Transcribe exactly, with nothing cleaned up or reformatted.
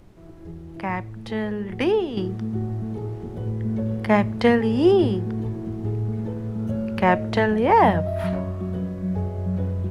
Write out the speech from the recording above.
capital D, capital E, capital F,